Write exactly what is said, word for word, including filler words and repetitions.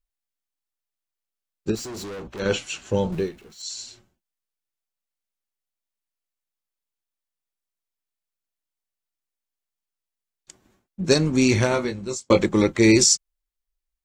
This is your cache from datus. Then we have in this particular case